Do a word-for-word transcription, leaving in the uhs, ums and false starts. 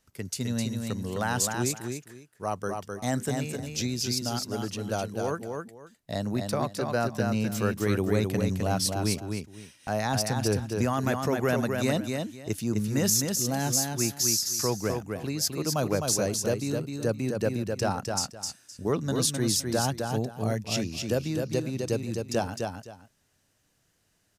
Continuing, Continuing from, from last, last week, week, Robert, Robert Anthony, Anthony Jesus Not Religion dot org, and we and talked we about the need for a great awakening, awakening last, last week. week. I asked, I asked him, to him to be on my program, program again. again. If you, if you missed, missed last, last week's, week's program, program, please, please go to my go website, w w w dot world ministries dot org, w w w dot